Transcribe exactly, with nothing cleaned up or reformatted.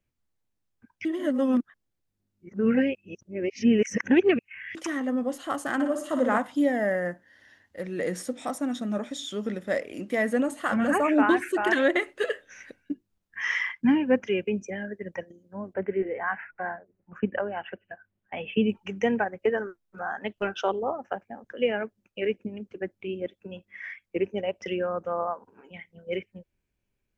يلا. نورة، يا ماشي لسه كمان. انتي على ما بصحى اصلا، انا بصحى بالعافيه ال- الصبح اصلا عشان اروح الشغل، فانتي عايزاني اصحى انا قبلها ساعه عارفة ونص عارفة عارفة. كمان. نامي بدري يا بنتي، نامي بدري، ده النوم بدري ده عارفة مفيد قوي على فكرة. هيفيدك جدا بعد كده لما نكبر ان شاء الله، فهتلاقي تقولي يا رب يا ريتني نمت بدري، يا ريتني يا ريتني لعبت رياضة يعني، ويا ريتني